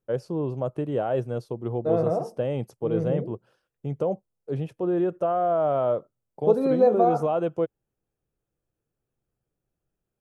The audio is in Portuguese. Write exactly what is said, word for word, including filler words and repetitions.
diversos materiais, né, sobre robôs Aham. assistentes, por Uhum. exemplo. Então, a gente poderia estar Poderia construindo eles levar. lá depois.